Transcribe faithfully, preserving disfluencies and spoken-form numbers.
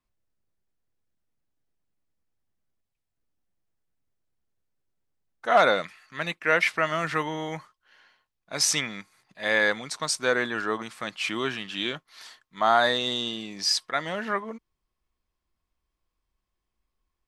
Cara, Minecraft pra mim é um jogo assim, é, muitos consideram ele um jogo infantil hoje em dia, mas pra mim é um jogo